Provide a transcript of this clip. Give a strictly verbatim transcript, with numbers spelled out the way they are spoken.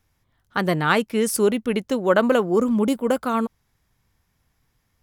அந்த நாய்க்கு சொறி பிடித்து உடம்புல ஒரு முடி கூட காணோம்.